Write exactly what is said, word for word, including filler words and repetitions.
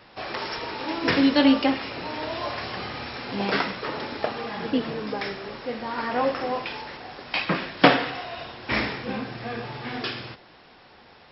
Dito Rika. Yan. Gandang araw po.